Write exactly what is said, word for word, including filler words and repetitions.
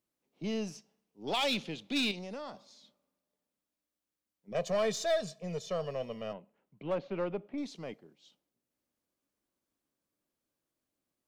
His life is being in us. And that's why he says in the Sermon on the Mount, blessed are the peacemakers.